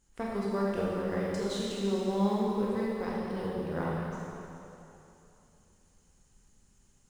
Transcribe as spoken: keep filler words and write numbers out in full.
Freckles worked over her until she drew a long, quivering breath and opened her eyes.